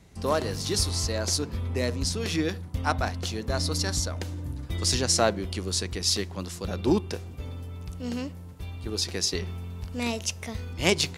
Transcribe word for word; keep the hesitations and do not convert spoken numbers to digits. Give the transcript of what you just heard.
Histórias de sucesso devem surgir a partir da associação. Você já sabe o que você quer ser quando for adulta? Uhum. O que você quer ser? Médica. Médica?